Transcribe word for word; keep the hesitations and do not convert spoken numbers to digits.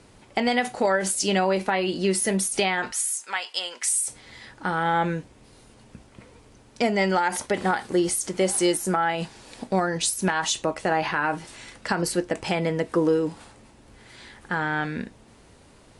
And then of course, you know, if I use some stamps, my inks, um, and then last but not least, this is my orange Smash book that I have. Comes with the pen and the glue. Um,